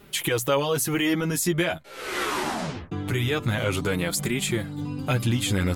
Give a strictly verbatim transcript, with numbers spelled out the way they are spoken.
оставалось время на себя. Приятное ожидание встречи, отличное настроение.